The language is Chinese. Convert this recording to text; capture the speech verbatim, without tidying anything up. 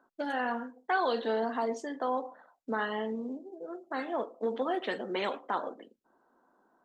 对啊，但我觉得还是都蛮蛮有，我不会觉得没有道理。